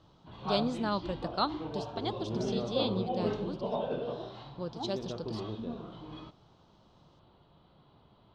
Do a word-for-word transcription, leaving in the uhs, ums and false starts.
Я не знала про ТК. То есть понятно, что все идеи, они витают в воздухе. Вот, и часто что-то